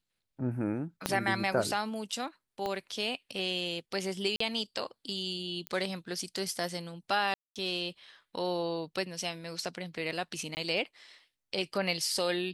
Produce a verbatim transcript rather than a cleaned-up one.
Ujú, O sea, el me, ha me ha digital. gustado mucho porque eh, pues es livianito y, por ejemplo, si tú estás en un parque o pues no sé, a mí me gusta, por ejemplo, ir a la piscina y leer, eh, con el sol